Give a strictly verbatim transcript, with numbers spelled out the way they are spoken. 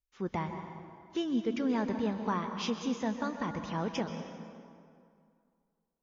负担。另一个重要的变化是计算方法的调整。